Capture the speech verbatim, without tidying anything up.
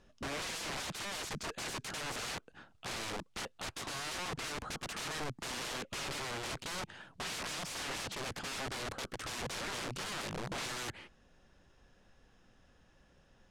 As it, as it turns out, um, a crime being perpetrated by other Lucky was also actually a crime being perpetrated by again, where